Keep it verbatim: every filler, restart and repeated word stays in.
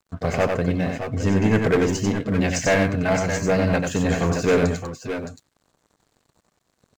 Посад Нина, незамедлительно провести неофициальное пленарное заседание на обсуждение этого совета.